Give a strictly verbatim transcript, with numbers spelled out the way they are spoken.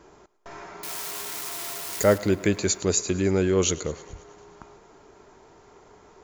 как лепить из пластилина ежиков